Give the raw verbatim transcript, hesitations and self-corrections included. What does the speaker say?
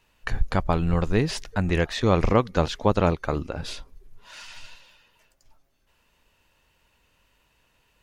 arc cap al nord-est en direcció al Roc dels Quatre Alcaldes.